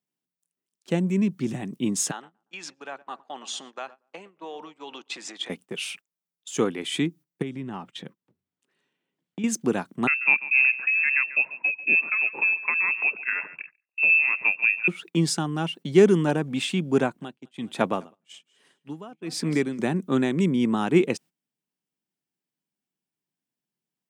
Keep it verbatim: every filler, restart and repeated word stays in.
Kendini bilen insan, iz bırakma konusunda en doğru yolu çizecektir. Söyleşi Pelin Avcı. İz bırakma insanlar yarınlara bir şey bırakmak için çabalamış. Duvar resimlerinden önemli mimari